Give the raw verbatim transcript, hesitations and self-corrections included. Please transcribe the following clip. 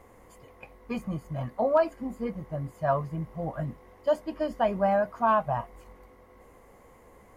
Businessmen always considered themselves important just because they wear a cravat.